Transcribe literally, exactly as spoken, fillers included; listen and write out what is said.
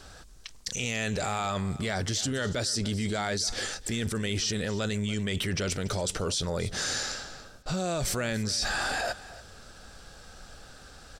And um, yeah, just doing our best to give you guys the information and letting you make your judgment calls personally. Uh, friends,